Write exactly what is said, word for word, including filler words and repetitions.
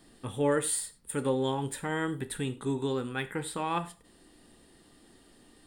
a horse for the long term between Google and Microsoft.